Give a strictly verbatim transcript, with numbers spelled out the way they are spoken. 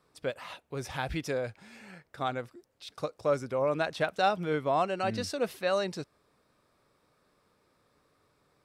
but was happy to kind of cl- close the door on that chapter, move on. And mm. I just sort of fell into